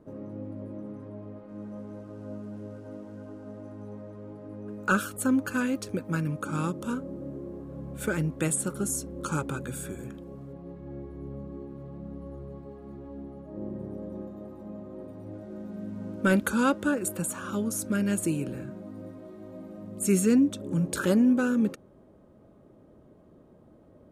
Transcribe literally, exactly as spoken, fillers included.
Achtsamkeit mit meinem Körper für ein besseres Körpergefühl. Mein Körper ist das Haus meiner Seele. Sie sind untrennbar mit